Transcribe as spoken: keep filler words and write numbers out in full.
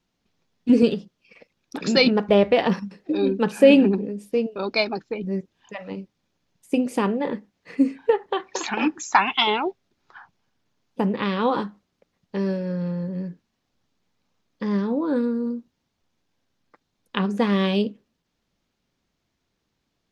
Mặt xinh. Mặt đẹp ấy ạ. Ừ. Mặt xinh, xinh. Ok, mặt xinh. Ừ, dạo này xinh xắn ạ. Sắn, sắn áo. Xắn áo ạ. Ờ, áo ờ, áo dài.